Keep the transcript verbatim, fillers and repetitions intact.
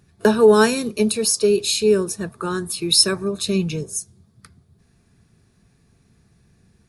The Hawaiian Interstate Shields have gone through several changes.